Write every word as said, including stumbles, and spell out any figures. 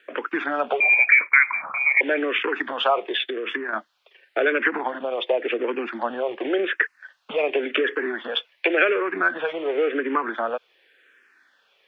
αποκτήσαν ένα πολύ προχωρημένο, όχι προσάρτηση στη Ρωσία, αλλά ένα πιο προχωρημένο στάτους από των συμφωνιών του Μίνσκ για ανατολικές περιοχές. Το μεγάλο ερώτημα είναι τι θα γίνει βεβαίως με τη Μαύρη Θάλασσα.